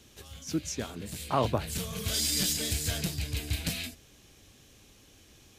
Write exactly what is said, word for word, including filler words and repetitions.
Soziale Arbeit.